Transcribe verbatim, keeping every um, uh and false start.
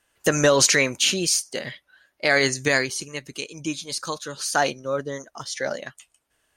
The Millstream Chiste area is a very significant Indigenous cultural site in Northern Australia.